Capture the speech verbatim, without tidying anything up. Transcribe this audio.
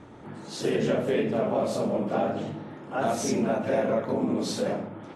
Seja feita a vossa vontade, assim na terra como no céu.